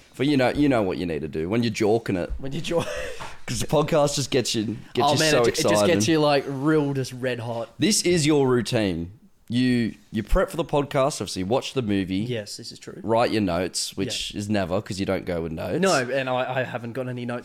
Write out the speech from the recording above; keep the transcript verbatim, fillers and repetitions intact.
But you know, you know what you need to do when you're jorking it. When you're jorking, because the podcast just gets you, gets oh, you man, so it, excited. It just gets you like real, just red hot. This is your routine. You you prep for the podcast, obviously watch the movie. Yes, this is true. Write your notes, which yeah. is never, because you don't go with notes. No, and I, I haven't got any notes